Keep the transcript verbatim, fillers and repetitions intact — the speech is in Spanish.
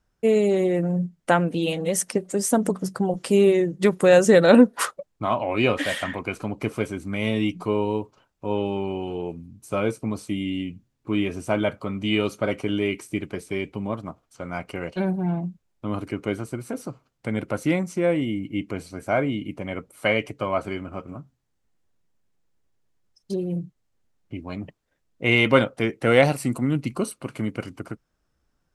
Eh, También es que pues tampoco es como que yo pueda hacer algo. No, obvio, o sea, tampoco es como que fueses médico o, ¿sabes? Como si pudieses hablar con Dios para que le extirpe ese tumor, no, o sea, nada que ver. Ujú. Lo mejor que puedes hacer es eso, tener paciencia y, y pues rezar y, y tener fe de que todo va a salir mejor, ¿no? Sí. Y bueno, Eh, bueno, te, te voy a dejar cinco minuticos porque mi perrito creo